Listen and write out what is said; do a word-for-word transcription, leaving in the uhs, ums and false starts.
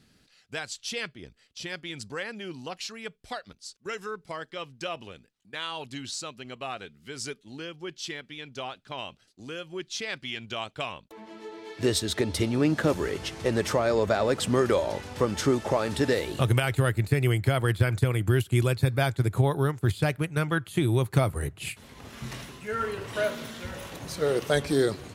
That's Champion. Champion's brand new luxury apartments. River Park of Dublin. Now do something about it. Visit live with champion dot com. live with champion dot com. This is continuing coverage in the trial of Alex Murdaugh from True Crime Today. Welcome back to our continuing coverage. I'm Tony Bruschi. Let's head back to the courtroom for segment number two of coverage. The jury is present, sir. Sir, thank you.